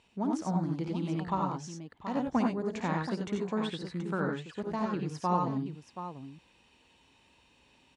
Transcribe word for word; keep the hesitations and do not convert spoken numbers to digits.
Once only did he make pause, at a point where the tracks of the two horses converged with that he was following.